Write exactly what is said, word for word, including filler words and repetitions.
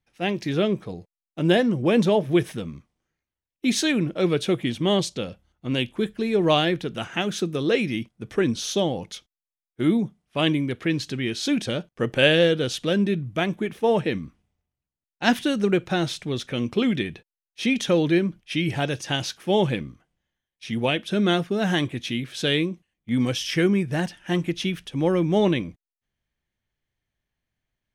thanked his uncle, and then went off with them. He soon overtook his master, and they quickly arrived at the house of the lady the prince sought, who, finding the prince to be a suitor, prepared a splendid banquet for him. After the repast was concluded, she told him she had a task for him. She wiped her mouth with a handkerchief, saying, "You must show me that handkerchief tomorrow morning."